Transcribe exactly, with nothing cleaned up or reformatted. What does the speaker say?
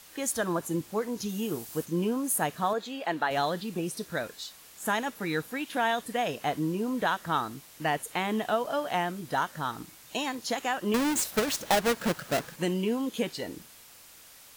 Focused on what's important to you with Noom's psychology and biology-based approach. Sign up for your free trial today at Noom dot com. That's N O O M dot com. And check out Noom's first ever cookbook, The Noom Kitchen.